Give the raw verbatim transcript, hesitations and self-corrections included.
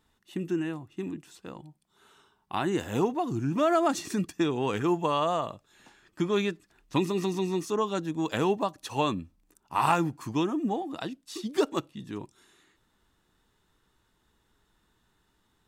힘드네요. 힘을 주세요. 아니 애호박 얼마나 맛있는데요. 애호박 그거 이게 덩성성성성 썰어가지고 애호박 전. 아유 그거는 뭐 아주 기가 막히죠.